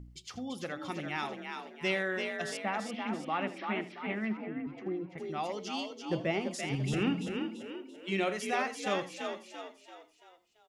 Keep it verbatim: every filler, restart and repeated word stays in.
tools that are coming out, they're establishing a lot of transparency between technology, the banks, and mm-hmm. you notice that? So